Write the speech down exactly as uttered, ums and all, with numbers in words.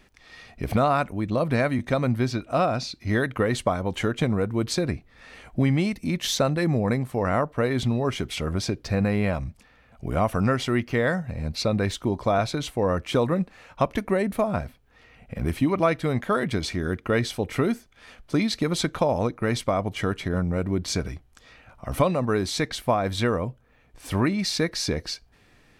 If not, we'd love to have you come and visit us here at Grace Bible Church in Redwood City. We meet each Sunday morning for our praise and worship service at ten a.m. We offer nursery care and Sunday school classes for our children up to grade five. And if you would like to encourage us here at Graceful Truth, please give us a call at Grace Bible Church here in Redwood City. Our phone number is six five zero, three six six,